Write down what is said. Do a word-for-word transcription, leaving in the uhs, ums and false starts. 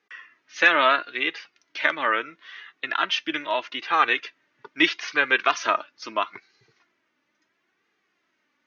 Sarah rät Cameron, in Anspielung auf Titanic, nichts mehr mit Wasser zu machen.